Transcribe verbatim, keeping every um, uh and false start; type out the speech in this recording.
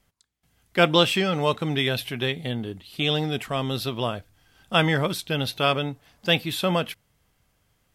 God bless you and welcome to Yesterday Ended, Healing the Traumas of Life. I'm your host, Dennis Dobbin. Thank you so much.